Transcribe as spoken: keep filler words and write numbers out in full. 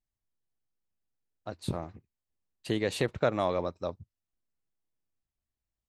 अच्छा, ठीक है, शिफ्ट करना होगा मतलब।